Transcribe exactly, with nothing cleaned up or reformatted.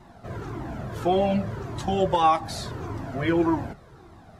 foam toolbox wheel to